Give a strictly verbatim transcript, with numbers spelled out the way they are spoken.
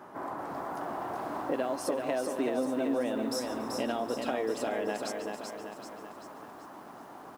It also it has also the has aluminum, the aluminum rims, rims, and all the and tires, all the tires are next.